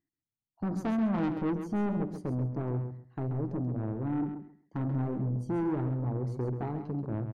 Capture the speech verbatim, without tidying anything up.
學生話佢知木城道係喺銅鑼灣，但係唔知有冇小巴經過。